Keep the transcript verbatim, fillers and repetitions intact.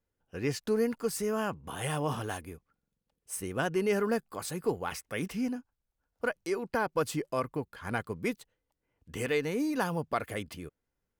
रेस्टुरेन्टको सेवा भयावह लाग्यो। सेवा दिनेहरूलाई कसैको वास्तै थिएन र एउटापछि अर्को खानाको बिच धेरै नै लामो पर्खाइ थियो।